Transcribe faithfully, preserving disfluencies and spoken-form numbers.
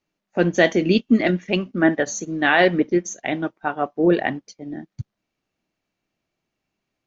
Von Satelliten empfängt man das Signal mittels einer Parabolantenne.